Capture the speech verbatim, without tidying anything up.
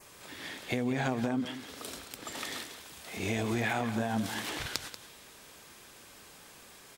Here we have them. Here we have them.